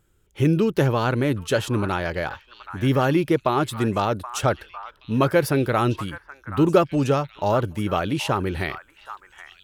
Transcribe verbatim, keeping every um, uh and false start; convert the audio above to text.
ہندو تہوار میں جشن منایا گیا۔ دیوالی کے پانچ دن بعد چھٹ، مکر سنکرانتی، درگا پوجا اور دیوالی شامل ہیں۔